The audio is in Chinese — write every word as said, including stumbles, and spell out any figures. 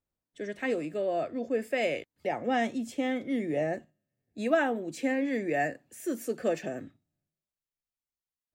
就是它有一个入会费两万一千日元，一万五千日元，四次课程。